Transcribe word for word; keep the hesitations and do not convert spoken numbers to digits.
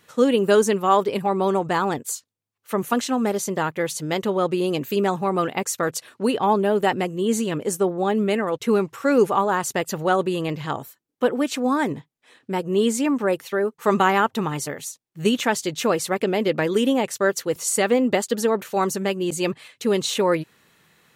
including those involved in hormonal balance. From functional medicine doctors to mental well-being and female hormone experts, we all know that magnesium is the one mineral to improve all aspects of well-being and health. But which one? Magnesium Breakthrough from Bioptimizers, the trusted choice recommended by leading experts with seven best-absorbed forms of magnesium to ensure